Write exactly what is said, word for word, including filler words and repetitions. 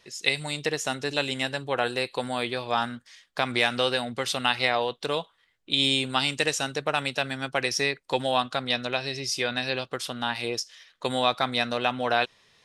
Es, es muy interesante la línea temporal de cómo ellos van cambiando de un personaje a otro. Y más interesante para mí también me parece cómo van cambiando las decisiones de los personajes, cómo va cambiando la moral.